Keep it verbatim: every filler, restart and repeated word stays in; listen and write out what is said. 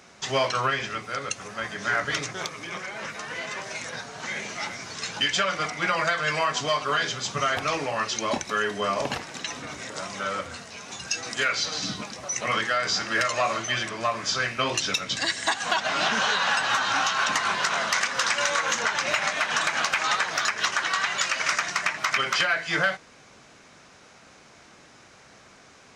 Welcome arrangement then, if it'll make him happy. You tell him that we don't have any Lawrence Welk arrangements, but I know Lawrence Welk very well. And uh, yes, one of the guys said we had a lot of music with a lot of the same notes in it. But Jack, you have